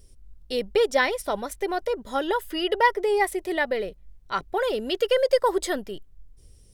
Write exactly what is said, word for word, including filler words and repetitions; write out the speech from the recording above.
ଏବେ ଯାଏଁ ସମସ୍ତେ ମତେ ଭଲ ଫିଡ୍‌ବ୍ୟାକ୍ ଦେଇଆସିଥିଲାବେଳେ, ଆପଣ ଏମିତି କେମିତି କହୁଛନ୍ତି?